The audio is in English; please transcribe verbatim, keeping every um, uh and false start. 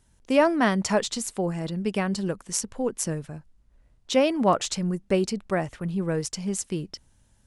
The young man touched his forehead and began to look the supports over. Jane watched him with bated breath when he rose to his feet.